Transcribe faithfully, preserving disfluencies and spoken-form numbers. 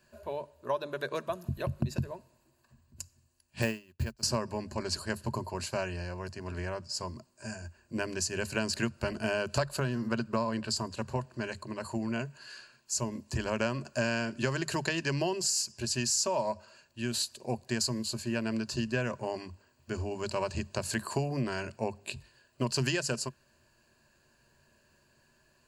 På raden bredvid Urban. Ja, vi sätter igång. Hej, Peter Sörbom, policychef på Concord Sverige. Jag har varit involverad som eh, nämndes i referensgruppen. Eh, tack för en väldigt bra och intressant rapport med rekommendationer som tillhör den. Eh, jag ville kroka i det Måns precis sa, just och det som Sofia nämnde tidigare om behovet av att hitta friktioner och något som vi har sett som